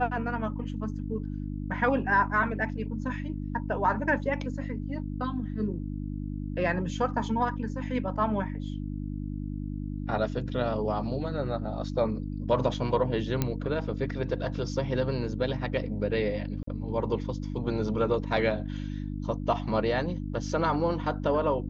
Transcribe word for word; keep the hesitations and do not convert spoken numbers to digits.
بقى ان انا ما اكلش فاست فود، بحاول اعمل اكل يكون صحي حتى. وعلى فكره في اكل صحي كتير طعمه حلو، يعني مش شرط عشان هو اكل صحي يبقى طعمه وحش. على فكرة وعموما أنا أصلا برضه عشان بروح الجيم وكده، ففكرة الأكل الصحي ده بالنسبة لي حاجة إجبارية يعني، فاهم؟ برضه الفاست فود بالنسبة لي دوت حاجة خط أحمر يعني. بس أنا عموما حتى ولو